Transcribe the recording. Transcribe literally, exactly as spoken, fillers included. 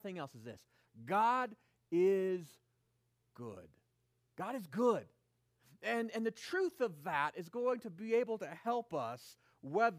thing else is this. God is good. God is good. And, and the truth of that is going to be able to help us weather